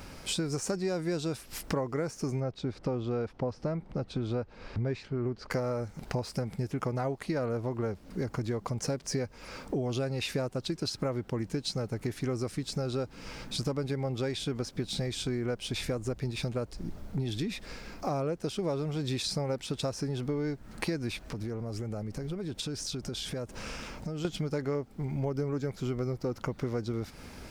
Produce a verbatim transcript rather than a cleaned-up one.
W zasadzie ja wierzę w progres, to znaczy w to, że w postęp, znaczy, że myśl ludzka, postęp nie tylko nauki, ale w ogóle jak chodzi o koncepcję, ułożenie świata, czyli też sprawy polityczne, takie filozoficzne, że, że to będzie mądrzejszy, bezpieczniejszy i lepszy świat za pięćdziesiąt lat niż dziś, ale też uważam, że dziś są lepsze czasy niż były kiedyś pod wieloma względami, także będzie czystszy też świat. No, życzmy tego młodym ludziom, którzy będą to odkopywać, żeby